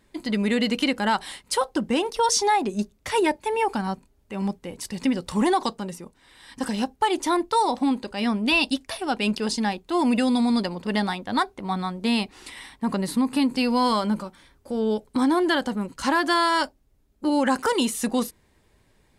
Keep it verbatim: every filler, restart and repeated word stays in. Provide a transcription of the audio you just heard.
ネットで無料でできるからちょっと勉強しないで一回やってみようかなって思ってちょっとやってみたら取れなかったんですよ。だからやっぱりちゃんと本とか読んで一回は勉強しないと無料のものでも取れないんだなって学んで、なんかねその検定はなんかこう学んだら多分体を楽に過ごす